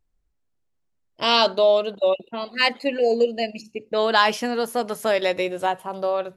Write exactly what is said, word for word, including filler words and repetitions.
Aa, doğru doğru. Tamam, her türlü olur demiştik. Doğru. Ayşenur Osa da söylediydi zaten, doğru.